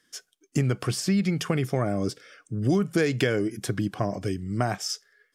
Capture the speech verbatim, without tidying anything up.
in the preceding twenty-four hours, would they go to be part of a mass